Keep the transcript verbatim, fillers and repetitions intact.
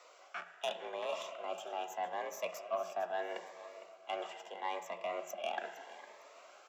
eight May nineteen ninety-seven, six oh seven and fifty-nine seconds A M